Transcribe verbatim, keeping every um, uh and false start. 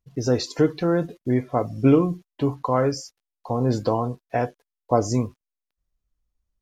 is structured with a blue turquoise conistone at Quassin.